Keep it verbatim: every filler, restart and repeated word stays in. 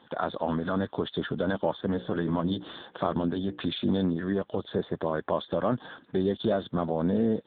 از عاملان کشته شدن قاسم سلیمانی فرمانده پیشین نیروی قدس سپاه پاسداران به یکی از موانع